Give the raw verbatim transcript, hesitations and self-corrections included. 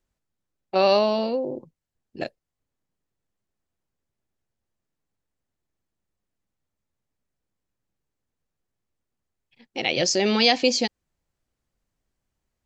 Oh, la- mira, yo soy muy aficionada.